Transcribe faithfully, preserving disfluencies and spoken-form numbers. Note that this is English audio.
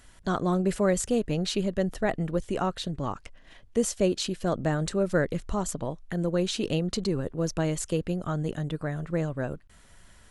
Not long before escaping, she had been threatened with the auction block. This fate she felt bound to avert if possible, and the way she aimed to do it was by escaping on the Underground Railroad.